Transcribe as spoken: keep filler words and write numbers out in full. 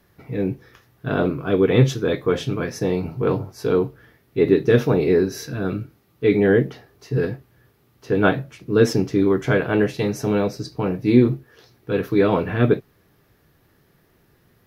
And um, I would answer that question by saying, well, so it, it definitely is um, ignorant to to not listen to or try to understand someone else's point of view. But if we all inhabit